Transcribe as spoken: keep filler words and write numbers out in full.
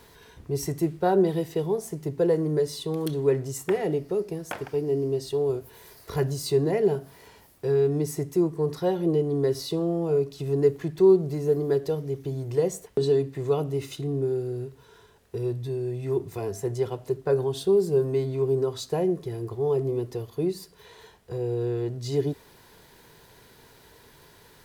Mais c'était pas mes références, c'était pas l'animation de Walt Disney à l'époque, hein, c'était pas une animation euh, traditionnelle, euh, mais c'était au contraire une animation euh, qui venait plutôt des animateurs des pays de l'Est. J'avais pu voir des films euh, de, enfin ça dira peut-être pas grand-chose, mais Yuri Norstein, qui est un grand animateur russe, euh, Jiri